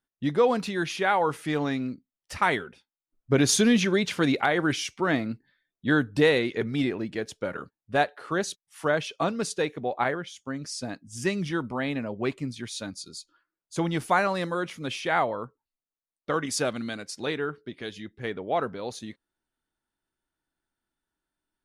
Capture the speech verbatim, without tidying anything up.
You go into your shower feeling tired, but as soon as you reach for the Irish Spring, your day immediately gets better. That crisp, fresh, unmistakable Irish Spring scent zings your brain and awakens your senses. So when you finally emerge from the shower, thirty-seven minutes later, because you pay the water bill, so you